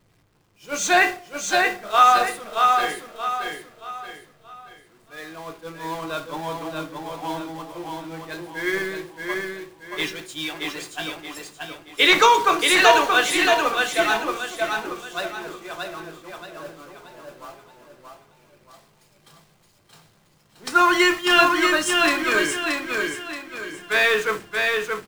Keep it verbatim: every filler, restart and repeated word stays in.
Je jette, je jette, grâce, grâce, grâce. Je fais lentement l'abandon, l'abandon, l'abandon, me calcule, et je tire, et je tire, et je tire. Élégant comme Cyrano, comme Cyrano, comme Cyrano, comme Cyrano. Vous auriez bien dû rester mieux. Je fais, je fais, je fais.